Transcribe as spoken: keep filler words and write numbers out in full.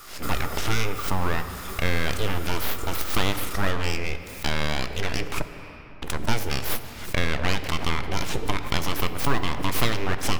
like a plan for, uh, you know, this, this fast-growing, uh, you know, incredible business, uh, right? That, that, that's, that, as I said before, that, that selling works out